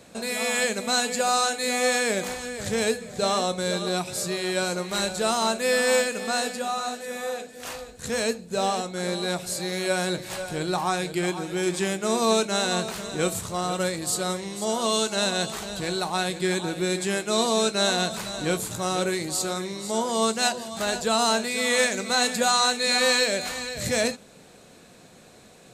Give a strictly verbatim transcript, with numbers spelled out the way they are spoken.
مجانين خدام الحسين مجانين مجانين خدام الحسين كل عقل بجنونه يفخر يسمونه كل عقل بجنونه يفخر يسمونه مجانين مجانين خد